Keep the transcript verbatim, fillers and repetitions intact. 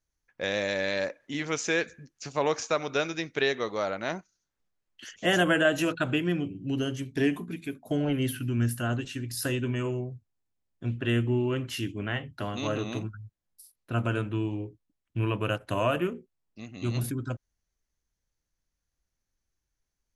É, e você, você falou que você está mudando de emprego agora, né? É, na verdade, eu acabei me mu- mudando de emprego porque com o início do mestrado eu tive que sair do meu emprego antigo, né? Então agora eu Uhum, estou trabalhando no laboratório e eu uhum. consigo